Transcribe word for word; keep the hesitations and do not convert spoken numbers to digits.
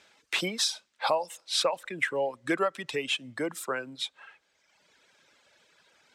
peace, health, self-control, good reputation, good friends,